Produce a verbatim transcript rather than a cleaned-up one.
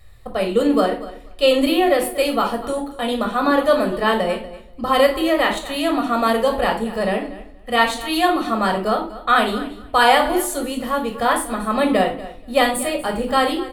पैलूंवर केंद्रीय रस्ते वाहतूक आणि महामार्ग मंत्रालय, भारतीय राष्ट्रीय महामार्ग प्राधिकरण, राष्ट्रीय महामार्ग आणि पायाभूत सुविधा विकास महामंडळ यांचे अधिकारी